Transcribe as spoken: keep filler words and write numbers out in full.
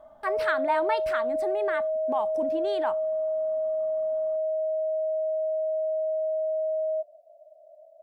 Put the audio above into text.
ฉันถามแล้วไม่ถามงั้นฉันไม่มาบอกคุณที่นี่หรอก